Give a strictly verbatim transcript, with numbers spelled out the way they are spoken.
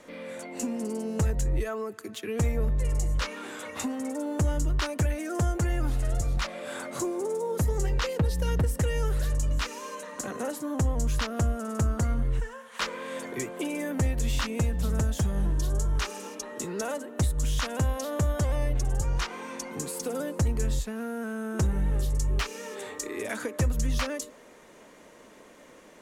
Mm, это яблоко червиво. Mm, лампа на краю обрыва. Mm, словно видно, что ты скрыла. Она снова ушла. Ведь ее мне трещит парашют. Не надо искушать, не стоит ни гроша. Я хотел сбежать.